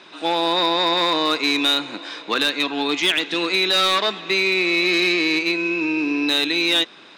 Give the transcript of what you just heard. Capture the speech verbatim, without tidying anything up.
قائمة ولئن رجعت إلى ربي إن لي